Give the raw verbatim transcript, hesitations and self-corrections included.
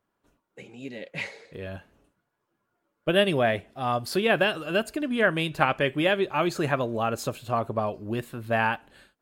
They need it. Yeah. But anyway, um, so yeah, that that's going to be our main topic. We have obviously have a lot of stuff to talk about with that.